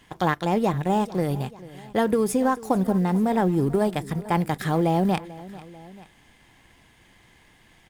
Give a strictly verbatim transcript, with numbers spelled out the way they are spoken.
หลักๆแล้วอย่างแรกเลยเนี่ยเราดูซิว่าคนคนนั้นเมื่อเราอยู่ด้วยกับกันกับเขาแล้วเนี่ย